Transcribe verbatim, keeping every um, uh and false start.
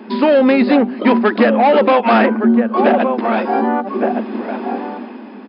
So amazing, you'll forget all about my, forget all about my bad breath.